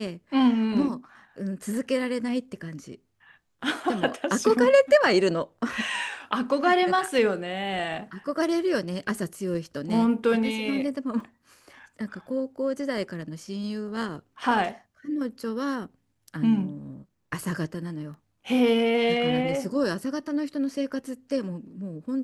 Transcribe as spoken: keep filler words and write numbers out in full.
うんうん。もう、うん、続けられないって感じ。でも憧私もれてはいるの。憧れなんかますよね。憧れるよね、朝強い人ね。本当私のね、に。でもなんか高校時代からの親友は、はい。彼女はあうん。の朝方なのよ。へだからね、すえ。ごい朝方の人の生活ってもう、もう本